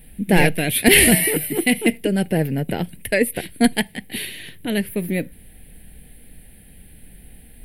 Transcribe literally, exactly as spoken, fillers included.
Tak. Ja też. To na pewno to. To jest to. Ale powiem,